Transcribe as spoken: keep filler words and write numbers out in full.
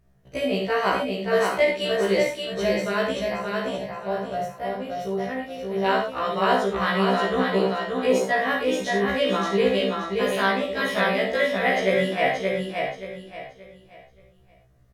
ने कहा, बस्तर की पुलिस जनवादी इरादों और बस्तर में शोषण के खिलाफ आवाज उठाने वालों को इस तरह के झूठे मामले में फंसाने का षड्यंत्र रच रही है।